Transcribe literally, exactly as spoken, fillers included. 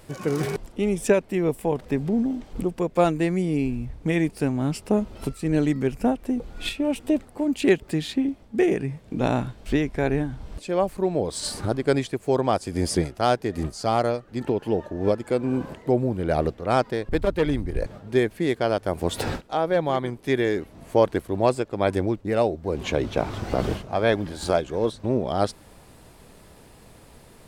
Inițiativă foarte bună, după pandemie merităm asta, puțină libertate și aștept concerte și bere, da, fiecare an. Ceva frumos, adică niște formații din străinătate, din țară, din tot locul, adică comunele alăturate, pe toate limbile. De fiecare dată am fost. Avem o amintire foarte frumoasă că mai de mult erau bănci aici. Aveai unde să stai jos, nu, asta.